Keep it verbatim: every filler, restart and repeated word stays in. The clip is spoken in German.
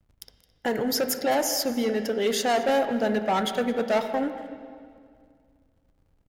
Ein Umsatzgleis sowie eine Drehscheibe und eine Bahnsteigüberdachung